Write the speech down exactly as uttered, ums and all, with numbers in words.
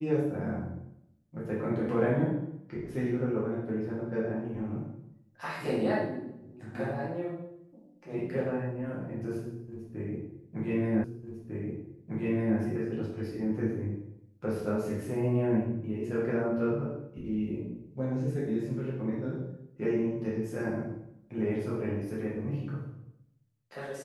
y hasta, hasta contemporáneo, que ese libro lo van actualizando cada año, ¿no? Ah, genial. Y, ajá, Cada año. sí, Ok. cada año, entonces, este, vienen, este, vienen así desde los presidentes de pasado sexenio y, y ahí se va quedando todo. Y bueno, es ese que yo siempre recomiendo si a alguien le interesa leer sobre la historia de México. Claro,